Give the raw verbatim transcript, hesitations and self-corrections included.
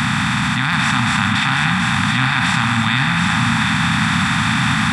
You have some sunshine, you have some wind.